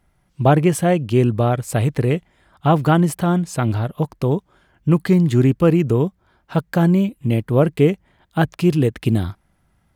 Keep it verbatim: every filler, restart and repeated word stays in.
ᱵᱟᱨᱜᱮᱥᱟᱭ ᱜᱮᱞ ᱵᱟᱨ ᱥᱟᱹᱦᱤᱛᱨᱮ ᱟᱯᱷᱜᱟᱱᱤᱥᱛᱟᱱ ᱥᱟᱸᱜᱷᱟᱨ ᱚᱠᱛᱚ ᱱᱩᱠᱤᱱ ᱡᱩᱨᱤᱼᱯᱟᱹᱨᱤ ᱫᱚ ᱦᱟᱠᱠᱟᱱᱤ ᱱᱮᱴᱣᱟᱨᱠ ᱮ ᱟᱹᱛᱠᱤᱨ ᱞᱮᱫ ᱠᱤᱱᱟ ᱾